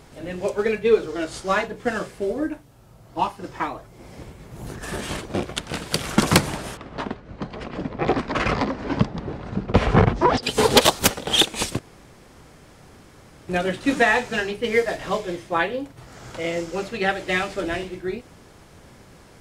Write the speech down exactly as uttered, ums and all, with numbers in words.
And then what we're going to do is we're going to slide the printer forward off of the pallet. Now there's two bags underneath it here that help in sliding, and once we have it down to a ninety degree,